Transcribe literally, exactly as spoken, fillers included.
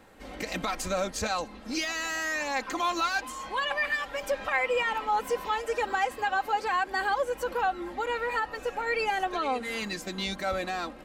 Getting back to the hotel. Yeah! Come on, lads! Whatever happened to Party Animals? Die freuen sich am meisten darauf, heute Abend nach Hause zu kommen. Whatever happened to Party Animals? Staying in is the new going out.